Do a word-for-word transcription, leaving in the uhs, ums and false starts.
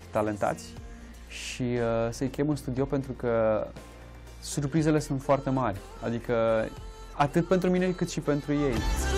talentați și uh, să-i chem în studio pentru că surprizele sunt foarte mari, adică atât pentru mine cât și pentru ei.